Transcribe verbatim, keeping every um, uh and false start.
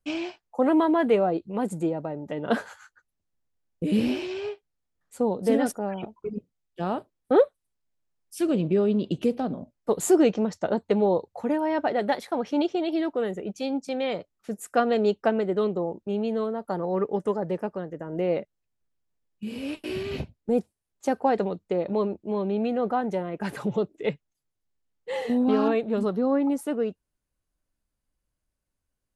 えこのままではマジでやばいみたいな。えー、そうで、なんかすぐに病院に行けたの？そうすぐ行きました。だってもうこれはやばい。だだしかも日に日にひどくないんですよ。いちにちめふつかめみっかめでどんどん耳の中の音がでかくなってたんで、えー、めっちゃ怖いと思って、もう、もう耳のがんじゃないかと思って病院、病院にすぐ行って